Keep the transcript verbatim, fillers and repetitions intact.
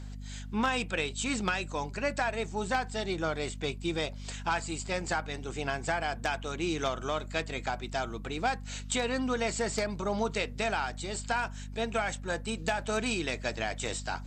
Mai precis, mai concret, a refuzat țărilor respective asistența pentru finanțarea datoriilor lor către capitalul privat, cerându-le să se împrumute de la acesta pentru a-și plăti datoriile către acesta.